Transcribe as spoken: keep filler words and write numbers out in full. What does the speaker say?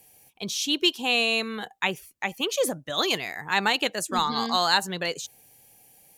And she became, I th- I think she's a billionaire. I might get this wrong. Mm-hmm. I'll, I'll ask me, but I,